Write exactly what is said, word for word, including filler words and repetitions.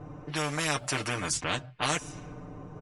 Dövme yaptırdığınızda art